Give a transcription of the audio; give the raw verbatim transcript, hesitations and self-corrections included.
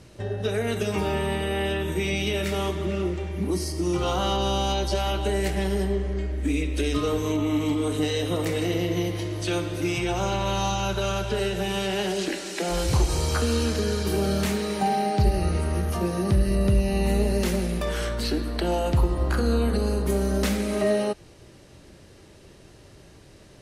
दर्द में भी ये लब मुस्कुरा जाते हैं, बीते लम्हे हमें जब भी याद आते हैं।